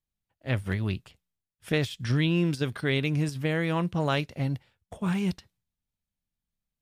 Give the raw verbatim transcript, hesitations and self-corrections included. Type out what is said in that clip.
every week. Fish dreams of creating his very own polite and quiet